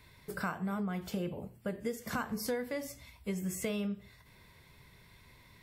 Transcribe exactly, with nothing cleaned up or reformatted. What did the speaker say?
cotton on my table, but this cotton surface is the same